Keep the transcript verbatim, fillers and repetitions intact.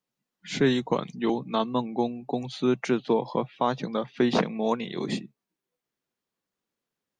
是一款由南梦宫公司制作和发行的飞行模拟游戏。